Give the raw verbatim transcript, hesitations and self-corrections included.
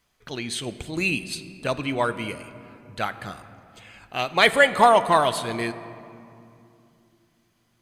So please, W R V A dot com. Uh, my friend Carl Carlson is